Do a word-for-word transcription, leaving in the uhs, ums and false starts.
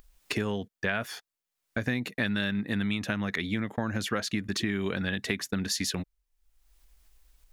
kill Death, I think. And then in the meantime, like a unicorn has rescued the two, and then it takes them to see some